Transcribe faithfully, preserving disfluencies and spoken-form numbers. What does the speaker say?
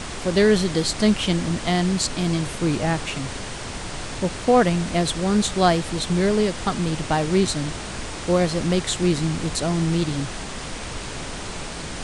for there is a distinction in ends and in free action. According as one's life is merely accompanied by reason, or as it makes reason its own medium.